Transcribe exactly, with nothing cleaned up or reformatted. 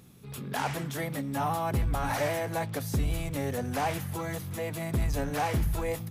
I've been dreaming on in my head like I've seen it. A life worth living is a life with